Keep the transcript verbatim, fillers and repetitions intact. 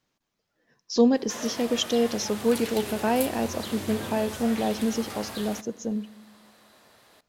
Somit ist sichergestellt, dass sowohl die Druckerei als auch die Buchhaltung gleichmäßig ausgelastet sind.